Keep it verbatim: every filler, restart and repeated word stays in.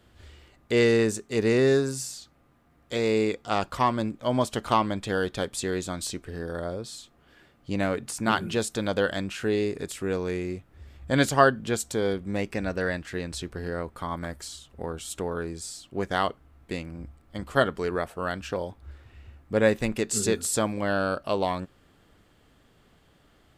is it is a, a common, almost a commentary type series on superheroes. You know, it's not mm. just another entry. It's really, and it's hard just to make another entry in superhero comics or stories without being incredibly referential. But I think it mm. sits somewhere along